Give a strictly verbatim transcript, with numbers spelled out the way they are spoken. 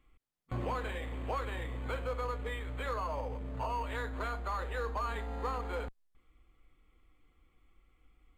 Warning, warning, visibility zero. All aircraft are hereby grounded.